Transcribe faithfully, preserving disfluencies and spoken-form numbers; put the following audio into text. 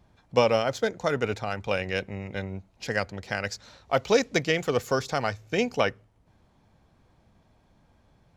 But uh, I've spent quite a bit of time playing it and, and check out the mechanics. I played the game for the first time, I think, like